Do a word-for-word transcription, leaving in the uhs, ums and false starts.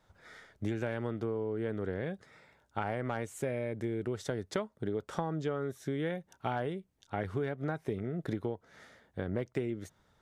닐 다이아몬드의 노래 I am I sad로 시작했죠. 그리고 톰 존스의 I, I who have nothing, 그리고 맥 데이비스